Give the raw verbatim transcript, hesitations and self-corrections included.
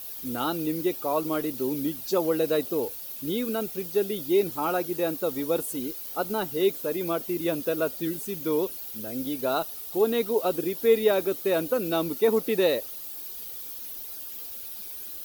ನಾನ್ ನಿಮ್ಗೆ ಕಾಲ್ ಮಾಡಿದ್ದು ನಿಜ ಒಳ್ಳೇದಾಯ್ತು. ನೀವ್ ನನ್ ಫ್ರಿಡ್ಜಲ್ಲಿ ಏನ್ ಹಾಳಾಗಿದೆ ಅಂತ ವಿವರಿಸಿ ಅದ್ನ ಹೇಗ್ ಸರಿ ಮಾಡ್ತೀರಿ ಅಂತೆಲ್ಲ ತಿಳಿಸಿದ್ದು ನಂಗೀಗ ಕೊನೆಗೂ ಅದ್ ರಿಪೇರಿ ಆಗತ್ತೆ ಅಂತ ನಂಬಿಕೆ ಹುಟ್ಟಿದೆ.